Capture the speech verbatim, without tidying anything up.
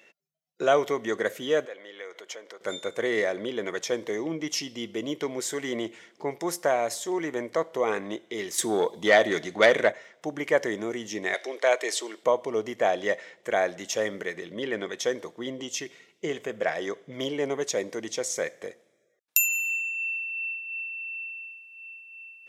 L'autobiografia dal milleottocentottantatré al millenovecentoundici di Benito Mussolini, composta a soli ventotto anni, e il suo diario di guerra, pubblicato in origine a puntate sul Popolo d'Italia tra il dicembre del millenovecentoquindici e il febbraio millenovecentodiciassette.